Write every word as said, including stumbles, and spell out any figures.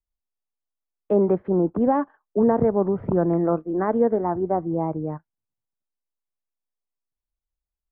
En definitiva, una revolución en lo ordinario de la vida diaria.